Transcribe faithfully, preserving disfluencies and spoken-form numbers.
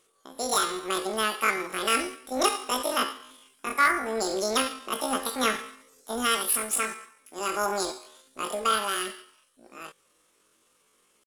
cái dạng mà chúng ta cần phải nắm, thứ nhất đó chính là nó có một nguyên nhiệm duy nhất, đó chính là khác nhau. Thứ hai là song song, nghĩa là vô nhiệm. Và thứ ba là